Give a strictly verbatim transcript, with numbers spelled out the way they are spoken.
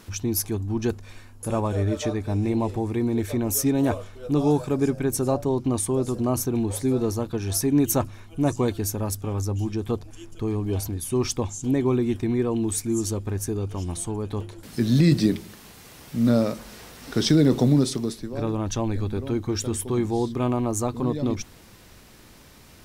Општинскиот буџет. Травари рече дека нема повремени финансирања, но го охрабри председателот на Советот Насер Муслиу да закаже седница на која ќе се расправа за буџетот. Тој објасни зошто не го легитимирал Муслиу за председател на Советот. Лидер на каширање комуна со гостивар. Градоначалникот е тој кој што стои во одбрана на законот на